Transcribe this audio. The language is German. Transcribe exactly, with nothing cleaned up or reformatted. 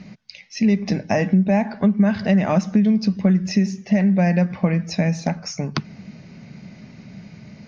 Sie lebt in Altenberg und macht eine Ausbildung zur Polizistin bei der Polizei Sachsen.